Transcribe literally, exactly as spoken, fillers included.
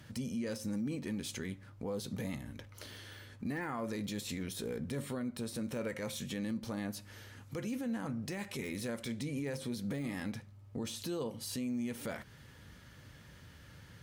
D E S in the meat industry was banned. Now they just use uh, different uh, synthetic estrogen implants, but even now, decades after D E S was banned, we're still seeing the effect.